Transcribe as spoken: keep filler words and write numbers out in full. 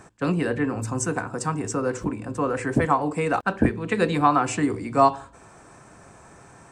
整体的这种层次感和腔体色的处理做的是非常 OK 的。那腿部这个地方呢是有一个